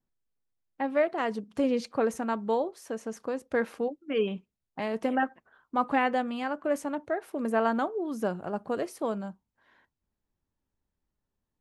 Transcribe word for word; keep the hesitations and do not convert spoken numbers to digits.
É verdade. Tem gente que coleciona bolsa, essas coisas, perfume. É, eu tenho uma, uma cunhada minha, ela coleciona perfumes. Ela não usa, ela coleciona.